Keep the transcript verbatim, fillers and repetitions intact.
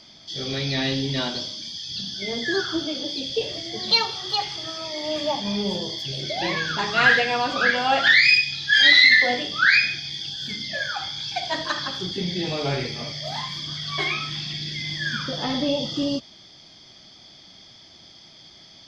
Rồi mấy ngày như nào được? Tangan jangan masuk mulut. Balik. Kucing dia malah lari. Adik